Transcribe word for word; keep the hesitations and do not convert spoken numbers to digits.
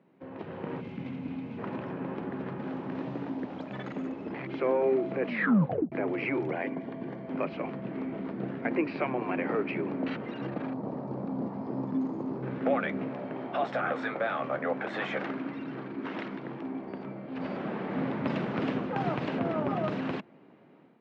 So, that's you. That was you, right? Thought so. I think someone might have heard you. Warning. Hostiles inbound on your position.